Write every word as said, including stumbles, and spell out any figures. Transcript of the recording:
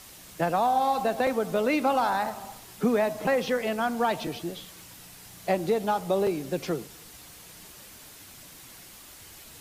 that all that they would believe a lie who had pleasure in unrighteousness and did not believe the truth.